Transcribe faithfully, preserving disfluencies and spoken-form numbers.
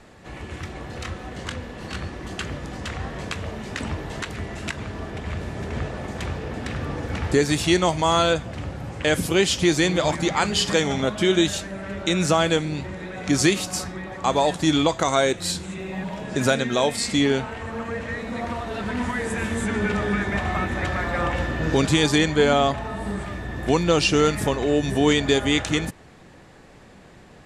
Der sich hier nochmal erfrischt. Hier sehen wir auch die Anstrengung natürlich in seinem Gesicht, aber auch die Lockerheit in seinem Laufstil. Und hier sehen wir wunderschön von oben, wohin der Weg hin